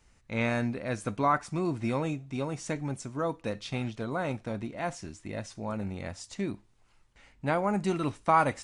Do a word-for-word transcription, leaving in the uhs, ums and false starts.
And as the blocks move, the only, the only segments of rope that change their length are the S's, the S one and the S two. Now I want to do a little thought experiment.